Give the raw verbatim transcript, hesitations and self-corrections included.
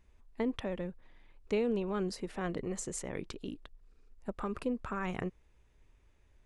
and Toto, the only ones who found it necessary to eat, a pumpkin pie and